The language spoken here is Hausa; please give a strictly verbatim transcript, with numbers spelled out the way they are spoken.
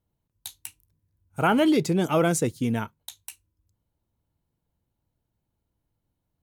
Ranar Litinin auren Sakina.